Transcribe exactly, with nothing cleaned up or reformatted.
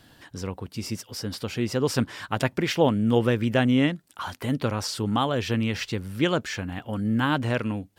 z roku tisícosemstošesťdesiatosem. A tak prišlo nové vydanie, ale tento raz sú Malé ženy ešte vylepšené o nádhernú